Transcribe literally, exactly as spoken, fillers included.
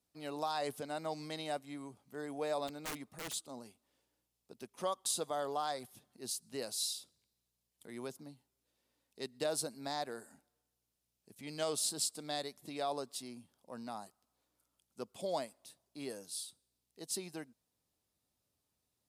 in your life, and I know many of you very well, and I know you personally, but the crux of our life is this. Are you with me? It doesn't matter if you know systematic theology or not. The point is, it's either